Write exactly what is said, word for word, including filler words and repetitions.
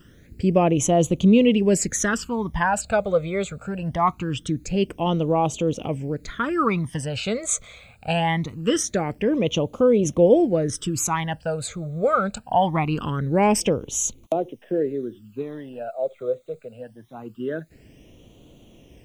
Peabody says the community was successful the past couple of years recruiting doctors to take on the rosters of retiring physicians. And this doctor, Mitchell Curry's goal was to sign up those who weren't already on rosters. Doctor Curry, he was very uh, altruistic and had this idea